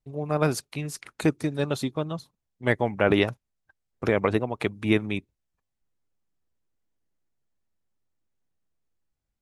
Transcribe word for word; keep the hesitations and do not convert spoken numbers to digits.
una de las skins que tienen los iconos, me compraría. Porque me parece como que bien mid.